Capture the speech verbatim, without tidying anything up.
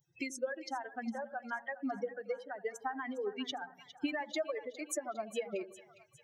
छत्तीसगड, झारखंड, कर्नाटक, मध्य प्रदेश, राजस्थान आणि ओडिशा ही राज्य बैठकीत सहभागी आहेत.